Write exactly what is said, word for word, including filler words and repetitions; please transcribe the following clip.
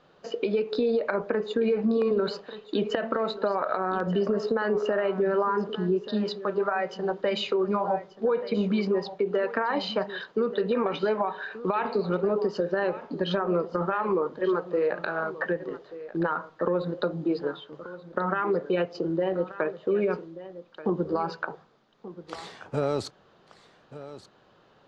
який працює в мінус, і це просто бізнесмен середньої ланки, який сподівається на те, що у нього потім бізнес піде краще, ну тоді, можливо, варто звернутися за державною програмою, отримати кредит на розвиток бізнесу. Програма п'ять сім дев'ять працює, будь ласка.